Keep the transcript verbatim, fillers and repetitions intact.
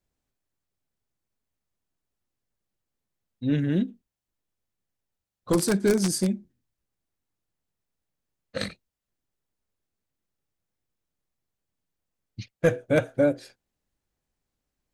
Uhum. Com certeza, sim.